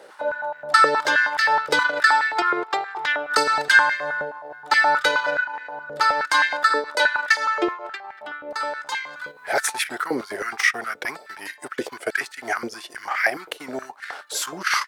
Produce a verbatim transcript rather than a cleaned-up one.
Herzlich willkommen, Sie hören Schöner Denken. Die üblichen Verdächtigen haben sich im Heimkino Sush